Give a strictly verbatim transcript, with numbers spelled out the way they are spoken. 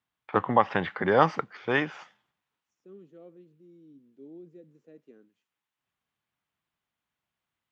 Foi com bastante criança que fez? São jovens de doze a dezessete anos.